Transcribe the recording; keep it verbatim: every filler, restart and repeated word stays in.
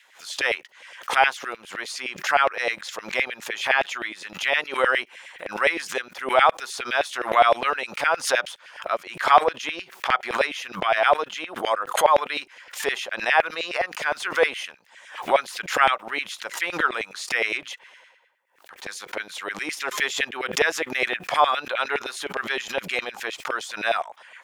the state. Classrooms receive trout eggs from Game and Fish hatcheries in January and raise them throughout the semester while learning concepts of ecology, population biology, water quality, fish anatomy, and conservation. Once the trout reach the fingerling stage, participants release their fish into a designated pond under the supervision of Game and Fish personnel.